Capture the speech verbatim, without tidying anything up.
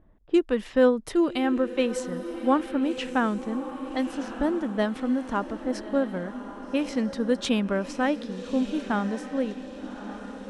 Cupid filled two amber vases, one from each fountain, and suspended them from the top of his quiver, hastened to the chamber of Psyche, whom he found asleep.